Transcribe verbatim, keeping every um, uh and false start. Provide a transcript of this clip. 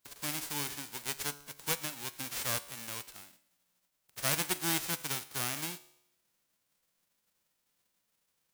Cleaning Solutions will get your equipment looking sharp in no time. Try the degreaser for those grimy